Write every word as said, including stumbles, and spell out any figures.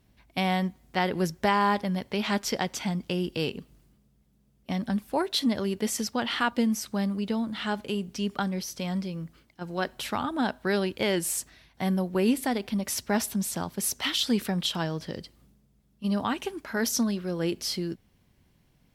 and that it was bad and that they had to attend A A. And unfortunately, this is what happens when we don't have a deep understanding of what trauma really is and the ways that it can express themselves, especially from childhood. You know, I can personally relate to